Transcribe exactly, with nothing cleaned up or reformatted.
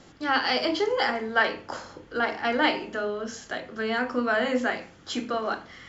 yeah I actually I like co~ like I like those like vanilla cone but then it's like cheaper what